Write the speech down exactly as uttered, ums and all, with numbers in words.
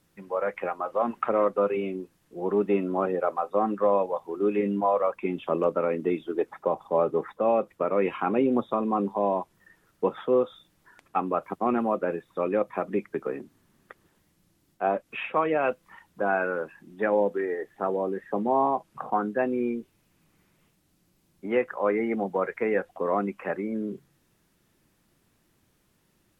این باره که رمضان قرار داریم، ورود این ماه رمضان را و حلول این ماه را که انشالله در آینده زود اتفاق خواهد افتاد برای همه مسلمان ها بخصوص هموطنان ما در استرالیا تبریک بگوییم. شاید در جواب سوال شما خواندن یک آیه مبارکه از قرآن کریم